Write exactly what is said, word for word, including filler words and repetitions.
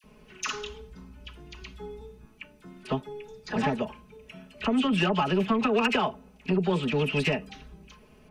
走，往下走。他们说只要把这个方块挖掉，那个 boss 就会出现。